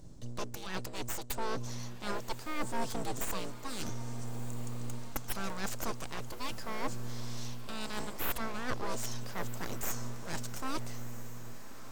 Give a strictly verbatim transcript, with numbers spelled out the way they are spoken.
that the activates the tool. Now with the curve, we can do the same thing. So I left click to activate curve, and I'm going to start out with curve points. Left click,